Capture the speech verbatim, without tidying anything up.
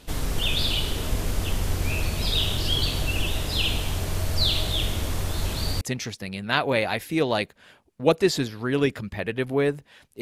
It's interesting. In that way, I feel like what this is really competitive with